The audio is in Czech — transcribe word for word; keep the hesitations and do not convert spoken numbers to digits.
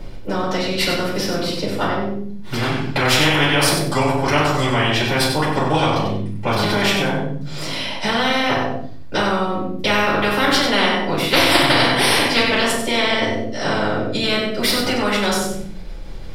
No, takže šotovky jsou určitě fajn. Hmm, další lidi asi golf pořád vnímají, že to je sport pro bohatý. Platí to ještě? Hele, uh, já doufám, že ne už. Že prostě uh, je, už jsou ty možnosti